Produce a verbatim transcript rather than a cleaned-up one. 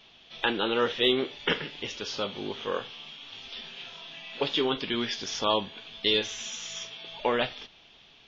And another thing is the subwoofer. What you want to do with the sub is, or let